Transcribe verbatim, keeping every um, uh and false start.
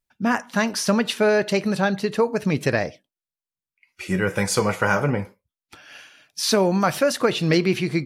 Matt, thanks so much for taking the time to talk with me today. Peter, thanks so much for having me. So my first question, maybe if you could